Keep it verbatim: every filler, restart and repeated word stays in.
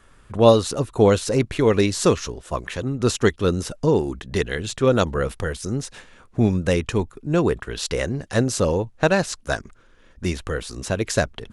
It was, of course, a purely social function. The Stricklands owed dinners to a number of persons whom they took no interest in, and so had asked them. These persons had accepted.